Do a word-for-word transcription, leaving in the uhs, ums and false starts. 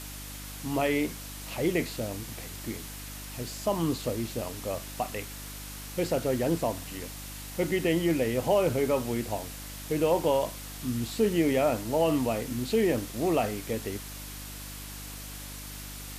唔係體力上嘅疲倦，係心緒上嘅乏力。佢實在忍受唔住啊！佢決定要離開佢嘅會堂，去到一個唔需要有人安慰、唔需要有人鼓勵嘅地方。